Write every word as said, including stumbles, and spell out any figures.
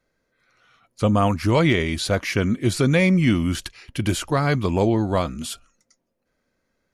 The Mount Joye section is the name used to describe the lower runs.